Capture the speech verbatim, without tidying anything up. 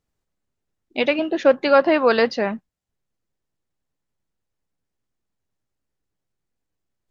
এটা কিন্তু সত্যি কথাই বলেছে।